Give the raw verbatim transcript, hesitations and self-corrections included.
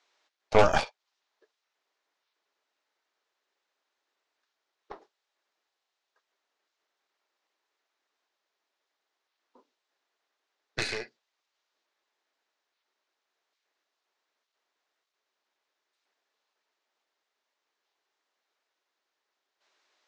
Ah. Mhm.